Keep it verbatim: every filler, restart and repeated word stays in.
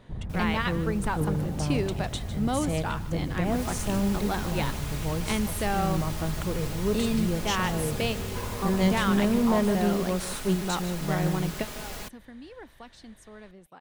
Right. And that brings out something too, but most often I'm reflecting alone. Yeah. And so in that space, calming down, I can also like think about where I want to go. So for me, reflection sort of is like